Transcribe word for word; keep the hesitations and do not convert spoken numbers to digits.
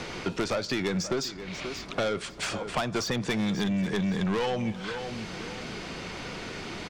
precisely against this. Uh, f find the same thing in, in, in Rome.